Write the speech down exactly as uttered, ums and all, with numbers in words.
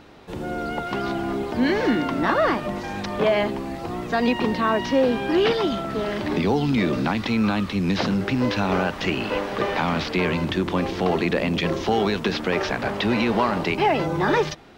Mmm, nice. Yeah, it's our new Pintara T. Really? Yeah. The all-new nineteen ninety Nissan Pintara T with power steering, two point four litre engine, four-wheel disc brakes and a two-year warranty. Very nice.